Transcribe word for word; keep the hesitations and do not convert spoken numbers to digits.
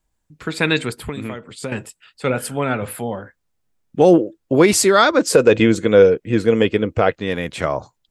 percentage was twenty-five percent. Mm-hmm. So that's one out of four. Well, Wasey Rabbit said that he was gonna he was gonna make an impact in the N H L.